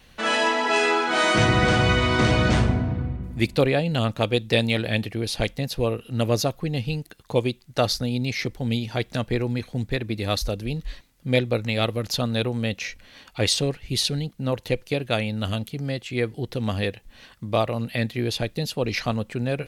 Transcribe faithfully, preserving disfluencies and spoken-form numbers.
Վիկտորիայի նահանգապետ Դենիել Էնդրյուս հայտնեց, որ նվազագույնը հինգ կովիդ տասնինը շփումի հայտնաբերումի խումբեր պիտի հաստատվին Մելբուրնի արվարձաններում մեջ այսօր հիսունհինգ նոր դեպքեր կային նահանգի մեջ եւ ութ մահեր։ Բարոն Էնդրյուս հայտնեց, որ իշխանություններ